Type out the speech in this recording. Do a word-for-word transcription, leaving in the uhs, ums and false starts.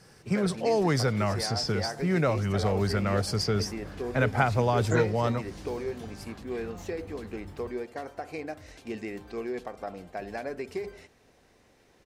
He was always a narcissist. You know he was always a narcissist and a pathological one.